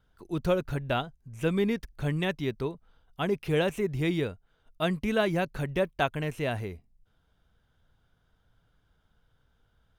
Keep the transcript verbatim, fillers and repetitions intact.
उथळ खड्डा जमिनीत खणण्यात येतो आणि खेळाचे ध्येय अंटीला ह्या खड्ड्यात टाकण्याचे आहे.